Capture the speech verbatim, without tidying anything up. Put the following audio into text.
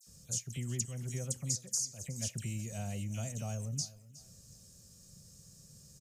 That should be rejoined with the other twenty-six. I think that should be uh, United Islands.